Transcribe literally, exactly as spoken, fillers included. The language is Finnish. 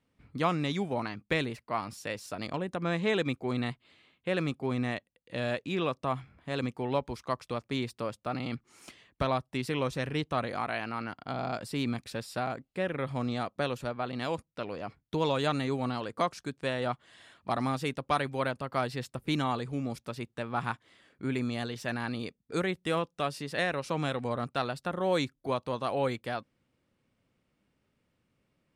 Janne Juvonen Pelikansseissa, niin oli tämmöinen helmikuinen, helmikuinen äh, ilta, helmikuun lopussa kaksituhattaviisitoista, niin pelattiin silloisen Ritari-areenan äh, Siimeksessä Kerhon ja Pelsujen välinen ottelu. Ja tuolloin Janne Juvonen oli kaksikymmentä vuotta ja varmaan siitä parin vuoden takaisesta finaalihumusta sitten vähän ylimielisenä, niin yritti ottaa siis Eero Somervuoron tällaista roikkua tuolta oikealta